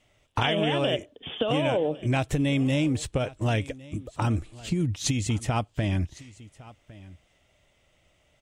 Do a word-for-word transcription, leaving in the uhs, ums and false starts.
I, I really, have it. So, you know, not to name names, but like, I'm a huge Z Z Top fan.